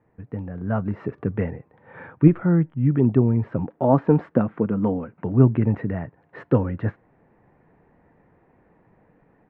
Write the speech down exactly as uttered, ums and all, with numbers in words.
than the lovely Sister Bennett. We've heard you've been doing some awesome stuff for the Lord, but we'll get into that story just